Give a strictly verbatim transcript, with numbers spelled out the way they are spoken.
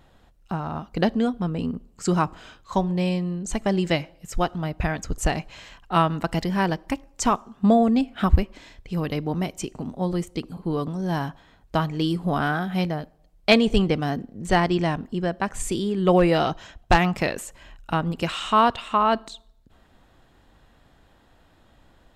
uh, cái đất nước mà mình du học, không nên xách vali về. It's what my parents would say. Um, và cái thứ hai là cách chọn môn ấy, học ấy. Thì hồi đấy bố mẹ chị cũng always định hướng là toàn lý hóa hay là anything để mà ra đi làm, either bác sĩ, lawyer, bankers, um, những cái hard, hard